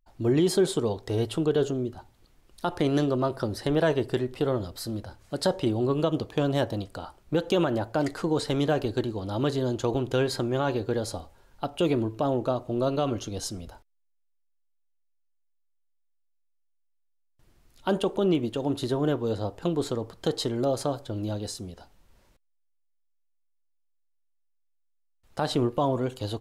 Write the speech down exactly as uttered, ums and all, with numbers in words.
멀리 있을수록 대충 그려줍니다. 앞에 있는 것만큼 세밀하게 그릴 필요는 없습니다. 어차피 원근감도 표현해야 되니까 몇 개만 약간 크고 세밀하게 그리고 나머지는 조금 덜 선명하게 그려서 앞쪽에 물방울과 공간감을 주겠습니다. 안쪽 꽃잎이 조금 지저분해 보여서 평붓으로 붓터치를 넣어서 정리하겠습니다. 다시 물방울을 계속